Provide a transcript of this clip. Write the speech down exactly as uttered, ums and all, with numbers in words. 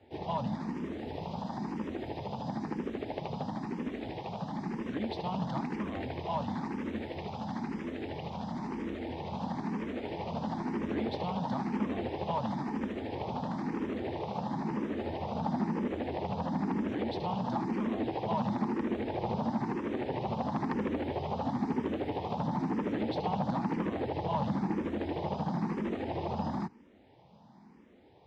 Audio. Dreamstime dot com audio. Dreamstime dot com audio. Dreamstime dot com audio. Dreamstime dot com audio.